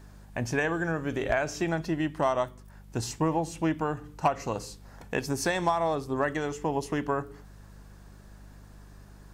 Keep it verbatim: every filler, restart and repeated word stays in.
And today we're going to review the As Seen on T V product, the Swivel Sweeper Touchless. It's the same model as the regular Swivel Sweeper,